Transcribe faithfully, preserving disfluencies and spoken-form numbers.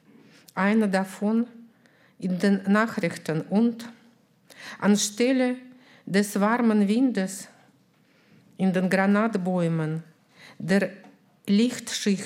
Eine davon in den Nachrichten und anstelle des warmen Windes in den Granatbäumen, der Lichtschicht